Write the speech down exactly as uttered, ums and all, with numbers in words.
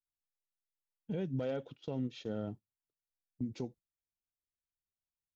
Evet, bayağı kutsalmış ya. Çok